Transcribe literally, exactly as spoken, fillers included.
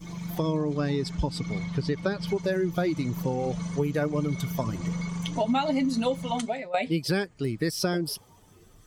far away as possible, because if that's what they're invading for, we don't want them to find it. Well, Malahim's an awful long way away. Exactly. This sounds